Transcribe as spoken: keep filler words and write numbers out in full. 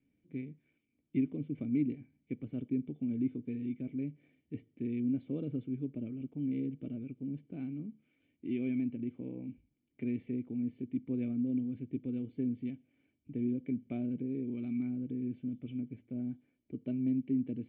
que ir con su familia, que pasar tiempo con el hijo, que dedicarle este, unas horas a su hijo para hablar con él, para ver cómo está, ¿no? Y obviamente el hijo crece con ese tipo de abandono o ese tipo de ausencia, debido a que el padre o la madre es una persona que está totalmente interesada